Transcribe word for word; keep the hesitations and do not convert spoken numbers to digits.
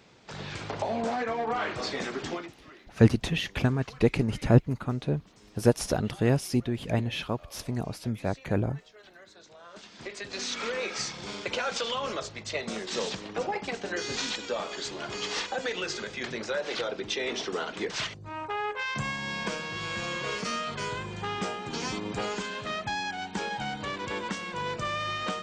Weil die Tischklammer die Decke nicht halten konnte, ersetzte Andreas sie durch eine Schraubzwinge aus dem Werkkeller. It's a disgrace. The couch alone must be ten years old. Now why can't the nurses use the doctor's lounge? I've made a list of a few things that I think ought to be changed around here.